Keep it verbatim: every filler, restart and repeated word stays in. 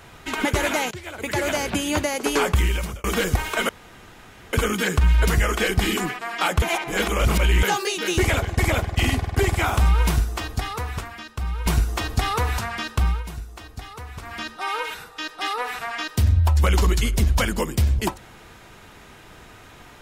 Meter o dedinho, picar o dedinho, dedinho. Aqui, levantar o dedo, é meter o dedo, é pegar o dedinho. Aqui, dentro da anomalia. Pica-la, pica-la e pica. Vale come, i, i, vale come, i.